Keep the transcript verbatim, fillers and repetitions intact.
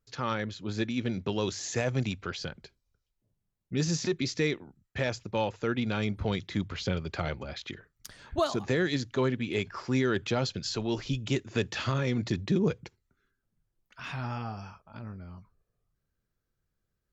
times was it even below seventy percent. Mississippi State passed the ball thirty-nine point two percent of the time last year. Well, so there is going to be a clear adjustment. So will he get the time to do it? Uh, I don't know.